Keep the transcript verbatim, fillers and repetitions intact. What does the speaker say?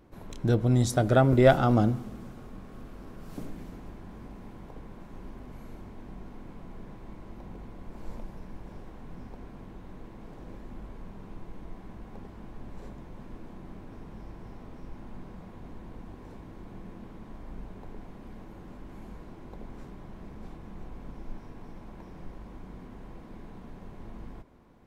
Dia pun Instagram dia aman.